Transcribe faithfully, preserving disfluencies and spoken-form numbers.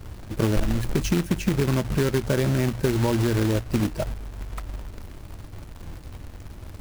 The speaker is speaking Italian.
I programmi specifici devono prioritariamente svolgere le attività.